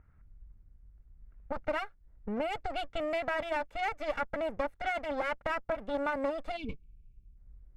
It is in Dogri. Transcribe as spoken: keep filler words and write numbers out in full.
पुत्रा मैं तुगी किन्ने बारी आखेआ जे अपने दफ्तरै दे लैपटाप पर गेमां नेईं खेढ।